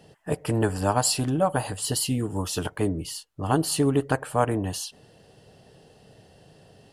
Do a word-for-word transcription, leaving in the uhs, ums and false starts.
Akken nebda asileɣ, iḥbes-as i Yuba uselqim-is, dɣa nessiwel i ṭṭakfar-ines.